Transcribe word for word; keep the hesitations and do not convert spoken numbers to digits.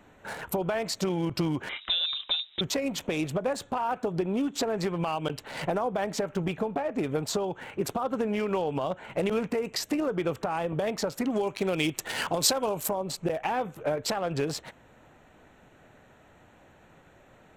for banks to, to, to change page, but that's part of the new challenging environment, and now banks have to be competitive, and so it's part of the new normal, and it will take still a bit of time. Banks are still working on it. On several fronts, they have uh, challenges.